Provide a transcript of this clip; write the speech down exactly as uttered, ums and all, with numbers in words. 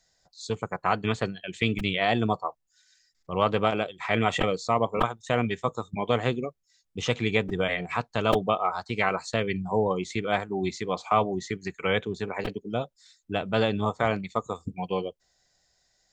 تصرف لك هتعدي مثلا ألفين جنيه اقل مطعم. فالوضع بقى لا، الحياه المعيشيه بقت صعبه، فالواحد فعلا بيفكر في موضوع الهجره بشكل جدي بقى. يعني حتى لو بقى هتيجي على حساب ان هو يسيب اهله ويسيب اصحابه ويسيب ذكرياته ويسيب الحاجات دي كلها، لا، بدأ ان هو فعلا يفكر في الموضوع ده.